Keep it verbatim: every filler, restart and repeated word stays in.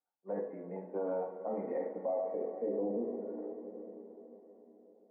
Maybe means uh, I mean the Xbox has take over.